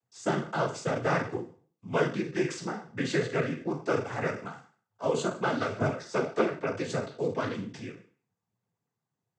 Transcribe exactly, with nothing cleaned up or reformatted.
सन् अफ सरदारको मल्टिप्लेक्समा विशेष गरी उत्तर भारतमा औसतमा लगभग सत्तर प्रतिशत ओपनिङ थियो।